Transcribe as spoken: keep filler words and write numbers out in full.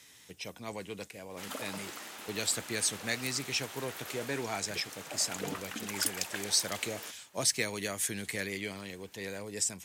hogy csak na, vagy oda kell valamit tenni, hogy azt a piacot megnézik, és akkor ott, aki a beruházásokat kiszámolgatja, nézegeti, összerakja, az kell, hogy a főnök elé egy olyan anyagot tegye le, hogy ezt nem